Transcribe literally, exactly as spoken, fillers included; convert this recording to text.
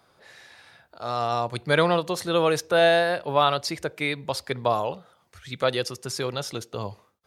A pojďme rovnou do toho, sledovali jste o Vánocích taky basketbal? V případě, co jste si odnesli z toho?